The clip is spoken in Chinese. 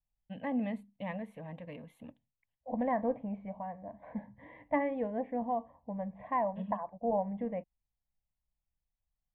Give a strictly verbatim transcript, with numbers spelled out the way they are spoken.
嗯，那你们两个喜欢这个游戏吗？我们俩都挺喜欢的，但是有的时候我们菜我们嗯哼。打不过，我们就得